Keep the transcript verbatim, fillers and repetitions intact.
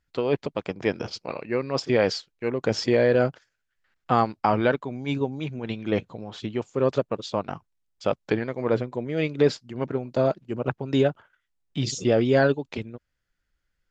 Todo esto para que entiendas. Bueno, yo no hacía eso. Yo lo que hacía era am, hablar conmigo mismo en inglés, como si yo fuera otra persona. O sea, tenía una conversación conmigo en inglés, yo me preguntaba, yo me respondía, y si había algo que no